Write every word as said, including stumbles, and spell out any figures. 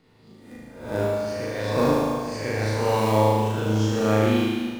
Eskerrik asko, eskerrik asko uste duzioari